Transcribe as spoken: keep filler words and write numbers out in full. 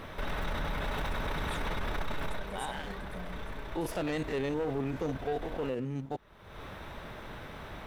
Justamente vengo bonito un poco con el un poco